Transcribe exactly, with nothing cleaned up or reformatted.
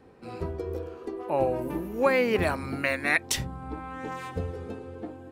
Oh, wait a minute.